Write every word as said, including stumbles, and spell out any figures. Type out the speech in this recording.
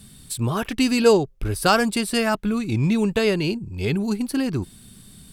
Smart టీవీలో ప్రసారం చేసే యాప్లు ఇన్ని ఉంటాయని నేను ఊహించలేదు.